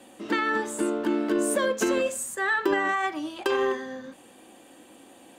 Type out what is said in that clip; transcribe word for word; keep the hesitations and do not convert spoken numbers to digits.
mouse, so chase somebody else.